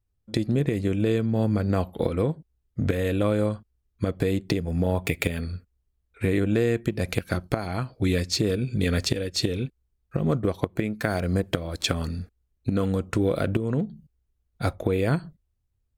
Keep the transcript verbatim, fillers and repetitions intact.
Tic me reco lee mo manok olo ber loyo ma pe itimo mo keken. Reyo lee pi dakika apar wiyo acel nino acel acel romo dwoko piny kare me to con, nongo two adunu, akwia,